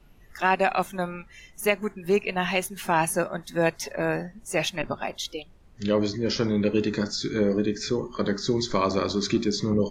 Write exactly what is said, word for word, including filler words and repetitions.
gerade auf einem sehr guten Weg in der heißen Phase und wird äh, sehr schnell bereitstehen. Ja, wir sind ja schon in der Redaktion, Redaktionsphase, also es geht jetzt nur noch